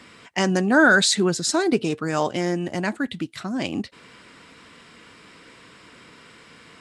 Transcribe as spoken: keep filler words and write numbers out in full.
And the nurse who was assigned to Gabriel, in an effort to be kind,